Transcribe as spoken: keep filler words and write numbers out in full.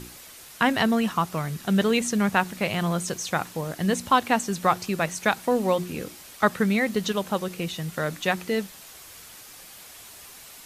I'm Emily Hawthorne, a Middle East and North Africa analyst at Stratfor, and this podcast is brought to you by Stratfor Worldview, our premier digital publication for objective,